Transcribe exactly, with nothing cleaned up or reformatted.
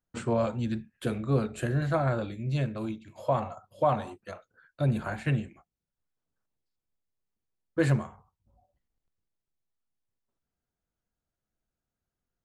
说你的整个全身上下的零件都已经换了，换了一遍了，但你还是你吗？为什么？